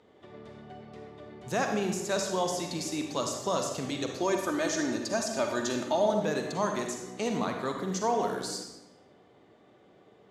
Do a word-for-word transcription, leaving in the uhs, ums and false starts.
That means TestWell C T C plus plus can be deployed for measuring the test coverage in all embedded targets and microcontrollers.